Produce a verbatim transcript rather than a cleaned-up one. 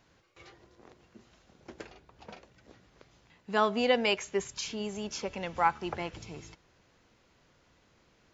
Velveeta makes this cheesy chicken and broccoli bake taste